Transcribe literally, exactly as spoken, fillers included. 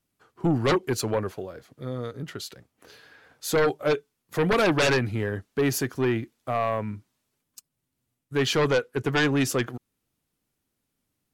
Who wrote It's a Wonderful Life? Uh, interesting. So uh, from what I read in here, basically, um, they show that at the very least, like